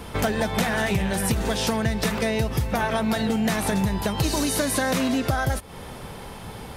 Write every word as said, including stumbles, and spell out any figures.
Kalagayan ng sitwasyon, nandyan kayo para malunasan. Handang ibuwis ang sarili para